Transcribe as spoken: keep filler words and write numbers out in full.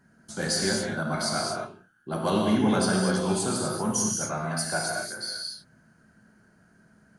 Espècie demersal, la qual viu a les aigües dolces de fonts subterrànies càrstiques.